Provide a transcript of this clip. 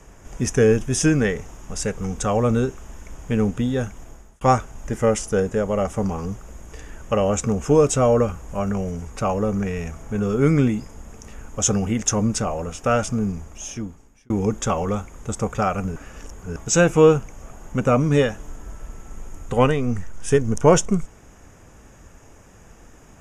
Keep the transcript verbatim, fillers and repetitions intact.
i stedet ved siden af og sat nogle tavler ned med nogle bier fra det første sted, der hvor der er for mange. Og der er også nogle fodertavler og nogle tavler med, med noget yngel i, og så nogle helt tomme tavler. Så der er sådan en syv otte tavler, der står klar dernede. Og så har jeg fået madammen her, dronningen, sendt med posten.